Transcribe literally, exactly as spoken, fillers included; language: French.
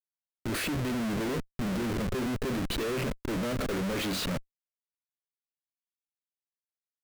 Au fil des niveaux, ils devront éviter les pièges et vaincre le magicien.